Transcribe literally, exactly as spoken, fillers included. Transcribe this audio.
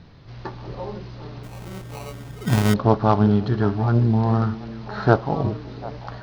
I think we'll probably need to do one more triple.